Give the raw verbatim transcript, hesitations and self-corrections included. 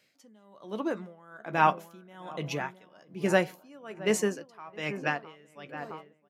To know a little bit more about female ejaculate because I feel like this is a topic that is like that is